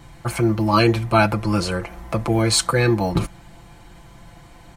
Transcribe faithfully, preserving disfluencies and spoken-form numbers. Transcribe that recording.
Often blinded by the blizzard, the boy scrambled.